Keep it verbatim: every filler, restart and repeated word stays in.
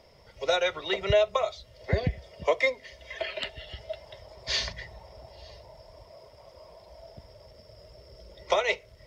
without ever leaving that bus. Really? Hooking? Funny.